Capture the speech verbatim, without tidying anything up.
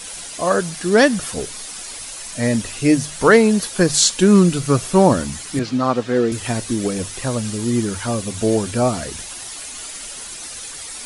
are dreadful, and his brains festooned the thorn is not a very happy way of telling the reader how the boar died.